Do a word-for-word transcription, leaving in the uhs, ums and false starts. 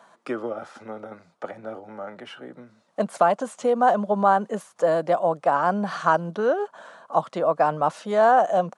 geworfen und einen Brennerroman geschrieben. Ein zweites Thema im Roman ist äh, der Organhandel, auch die Organmafia. Ähm,